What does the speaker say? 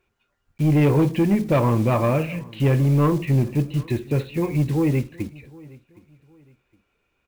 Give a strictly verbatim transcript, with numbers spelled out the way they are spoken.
Il est retenu par un barrage qui alimente une petite station hydroélectrique.